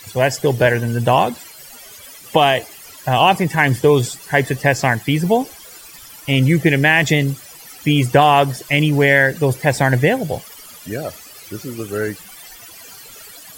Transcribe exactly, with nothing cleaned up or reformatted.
So that's still better than the dog. But uh, oftentimes those types of tests aren't feasible. And you can imagine these dogs anywhere those tests aren't available. Yeah, this is a very